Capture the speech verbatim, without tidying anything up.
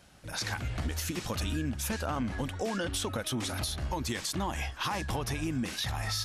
das kann. Mit viel Protein, fettarm und ohne Zuckerzusatz. Und jetzt neu: High Protein Milchreis.